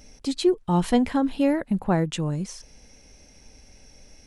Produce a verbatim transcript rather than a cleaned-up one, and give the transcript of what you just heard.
"Did you often come here?" inquired Joyce.